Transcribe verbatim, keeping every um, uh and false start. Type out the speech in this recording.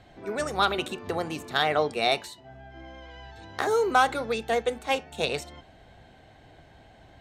You really want me to keep doing these tired old gags? Oh, Margarita, I've been typecast.